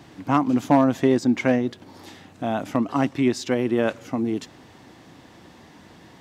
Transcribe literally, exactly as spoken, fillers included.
Department of Foreign Affairs and Trade, uh, from I P Australia, from the